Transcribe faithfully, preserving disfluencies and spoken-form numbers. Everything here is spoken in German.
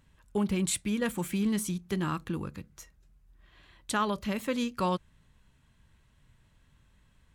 und haben das Spielen von vielen Seiten angeschaut. Charlotte Häfeli geht